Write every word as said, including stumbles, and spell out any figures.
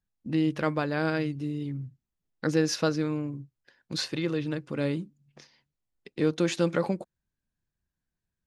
de trabalhar e de, às vezes, fazer um, uns freelas, né, por aí. Eu tô estudando para concurso.